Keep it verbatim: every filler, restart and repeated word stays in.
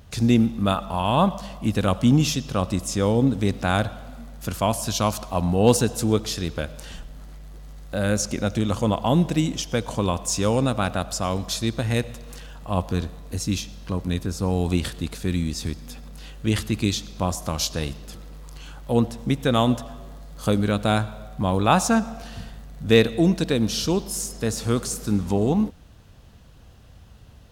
nimmt man an, in der rabbinischen Tradition wird der Verfasserschaft an Mose zugeschrieben. Es gibt natürlich auch noch andere Spekulationen, wer den Psalm geschrieben hat, aber es ist, glaube ich, nicht so wichtig für uns heute. Wichtig ist, was da steht. Und miteinander können wir ja den mal lesen. Wer unter dem Schutz des Höchsten wohnt,